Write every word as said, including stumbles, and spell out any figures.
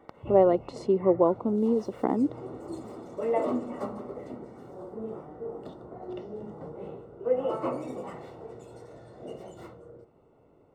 Would I like to see her welcome me as a friend?